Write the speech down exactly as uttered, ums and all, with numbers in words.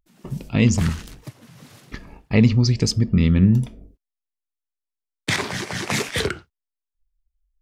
Und Eisen. Eigentlich muss ich das mitnehmen.